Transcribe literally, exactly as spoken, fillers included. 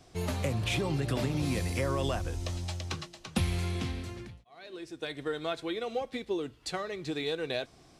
and Jill Nicolini in Air eleven. All right, Lisa, thank you very much. Well, you know, more people are turning to the internet.